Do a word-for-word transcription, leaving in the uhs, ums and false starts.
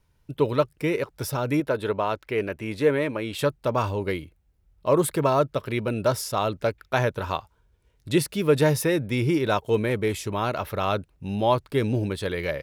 تغلق کے اقتصادی تجربات کے نتیجے میں معیشت تباہ ہو گئی اور اس کے بعد تقریباً دس سال تک قحط رہا، جس کی وجہ سے دیہی علاقوں میں بے شمار افراد موت کے منہ میں چلے گئے۔